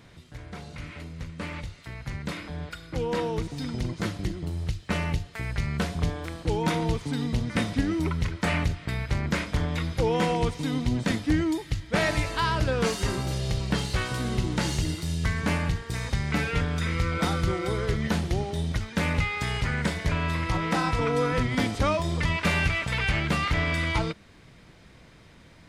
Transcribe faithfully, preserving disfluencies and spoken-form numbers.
Oh, Susie Q. Oh, Susie Q. Oh, Susie Q. Baby, I love you. Susie Q. I like the way you walk. I like the way you talk.